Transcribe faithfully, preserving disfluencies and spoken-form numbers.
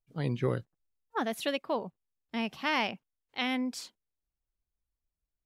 I enjoy. Oh, that's really cool. Okay. And